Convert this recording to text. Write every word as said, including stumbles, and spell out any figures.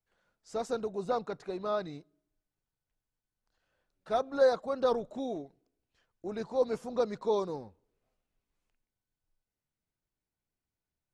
Sasa ndugu zangu katika imani, kabla ya kwenda rukuu ulikuwa umefunga mikono.